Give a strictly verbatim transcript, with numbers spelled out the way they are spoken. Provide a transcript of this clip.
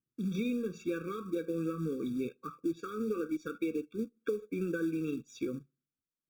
Jin si arrabbia con la moglie, accusandola di sapere tutto fin dall'inizio.